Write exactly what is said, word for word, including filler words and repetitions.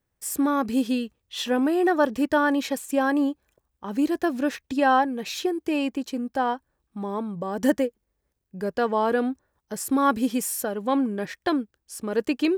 अस्माभिः श्रमेण वर्धितानि शस्यानि अविरतवृष्ट्या नश्यन्ते इति चिन्ता मां बाधते। गतवारम् अस्माभिः सर्वं नष्टं स्मरति किम्?